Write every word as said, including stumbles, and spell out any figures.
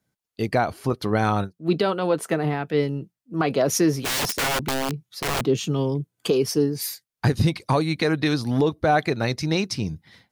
it got flipped around. We don't know what's going to happen. My guess is yes, there will be some additional cases. I think all you got to do is look back at nineteen eighteen.